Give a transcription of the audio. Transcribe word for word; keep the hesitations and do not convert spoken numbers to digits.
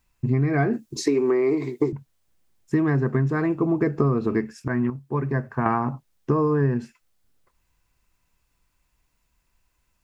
En general, sí me, sí me hace pensar en como que todo eso que extraño, porque acá todo es